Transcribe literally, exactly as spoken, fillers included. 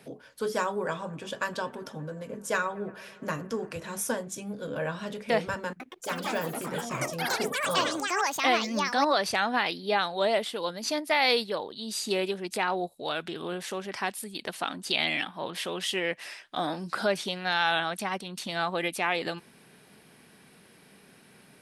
做家务，然后我们就是按照不同的那个家务难度给他算金额，然后他就可以慢慢加赚自己的小金库。嗯，你跟我想法一样。跟我想法一样，我也是。我们现在有一些就是家务活，比如收拾他自己的房间，然后收拾嗯客厅啊，然后家庭厅啊，或者家里的